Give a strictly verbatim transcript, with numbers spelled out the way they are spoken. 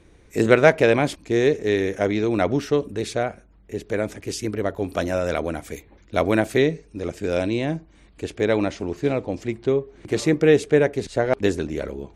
Es verdad que además que eh, ha habido un abuso de esa esperanza que siempre va acompañada de la buena fe. La buena fe de la ciudadanía que espera una solución al conflicto, que siempre espera que se haga desde el diálogo.